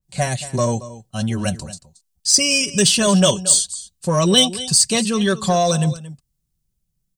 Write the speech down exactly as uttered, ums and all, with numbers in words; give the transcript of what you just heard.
cash flow on your rentals. See the show notes for a link to schedule your call and